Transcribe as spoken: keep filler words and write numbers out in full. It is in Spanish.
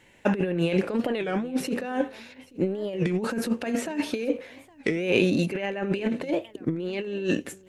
pero ni él compone la música, ni él dibuja sus paisajes eh, y, y crea el ambiente, ni él